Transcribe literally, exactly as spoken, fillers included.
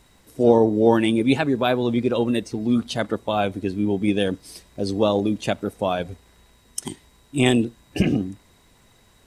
forewarning. If you have your Bible, if you could open it to Luke chapter five, because we will be there as well, Luke chapter five. And